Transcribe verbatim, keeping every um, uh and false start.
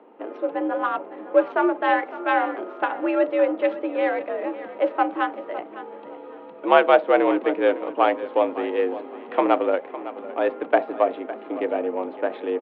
within the lab with some of their experiments that we were doing just a year ago is fantastic. My advice to anyone thinking of applying to Swansea is come and have a look. It's the best advice you can give anyone, especially